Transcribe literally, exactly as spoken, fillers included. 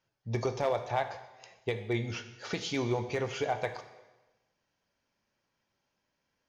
Dygotała tak, jakby już chwycił ją pierwszy atak.